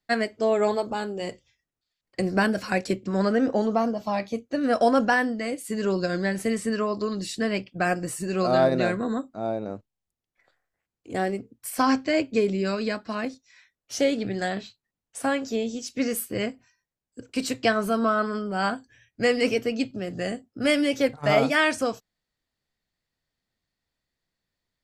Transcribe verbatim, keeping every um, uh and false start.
Evet doğru, ona ben de hani ben de fark ettim, ona değil mi? Onu ben de fark ettim ve ona ben de sinir oluyorum. Yani senin sinir olduğunu düşünerek ben de sinir oluyorum diyorum Aynen. ama Aynen. yani sahte geliyor, yapay şey gibiler. Sanki hiçbirisi küçükken zamanında memlekete gitmedi. Memlekette Ha. yer